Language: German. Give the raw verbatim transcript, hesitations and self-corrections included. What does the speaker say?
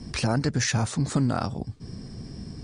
Plan der Beschaffung von Nahrung.